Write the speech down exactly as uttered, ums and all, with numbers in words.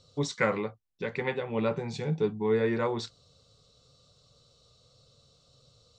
buscarla, ya que me llamó la atención, entonces voy a ir a buscar.